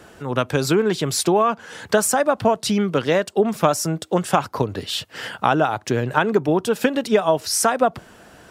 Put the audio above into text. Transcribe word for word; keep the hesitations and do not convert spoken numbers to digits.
oder persönlich im Store. Das Cyberport-Team berät umfassend und fachkundig. Alle aktuellen Angebote findet ihr auf cyberport.